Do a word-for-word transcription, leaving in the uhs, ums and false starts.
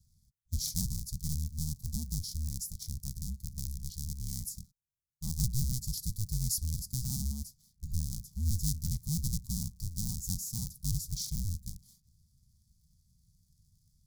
Що ви цікавить мое подобающее место, чем так много выигрышный вец? А вы думаете, что тут весь мир, сказала мать? Нет, он идет далеко-далеко, туда, за сад, в горы священника.